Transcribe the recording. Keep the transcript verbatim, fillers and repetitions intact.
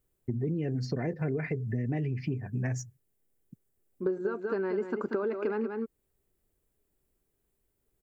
الدنيا بسرعتها الواحد ملهي فيها للاسف. بالظبط، انا لسه كنت اقول لك كمان